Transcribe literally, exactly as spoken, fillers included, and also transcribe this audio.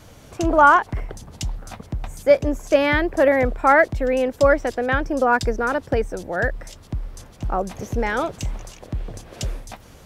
block, sit and stand, put her in park to reinforce that the mounting block is not a place of work. I'll dismount.